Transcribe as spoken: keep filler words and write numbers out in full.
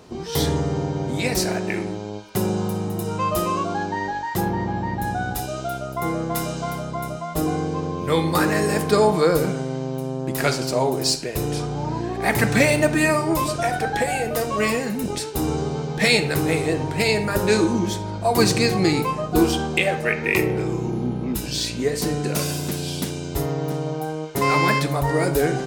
Yes, I do. No money left over because it's always spent. After paying the bills, after paying the rent, paying the man, paying my dues, always gives me those everyday blues. Yes, it does. I went to my brother